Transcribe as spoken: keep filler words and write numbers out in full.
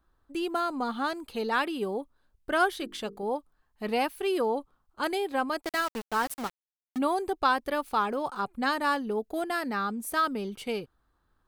યાદીમાં મહાન ખેલાડીઓ, પ્રશિક્ષકો, રેફરીઓ અને રમતના વિકાસમાં નોંધપાત્ર ફાળો આપનારા લોકોના નામ સામેલ છે.